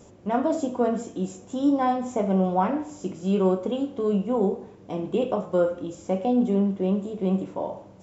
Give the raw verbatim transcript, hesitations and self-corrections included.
Number sequence is T nine seven one six zero three two U and date of birth is second June twenty twenty four.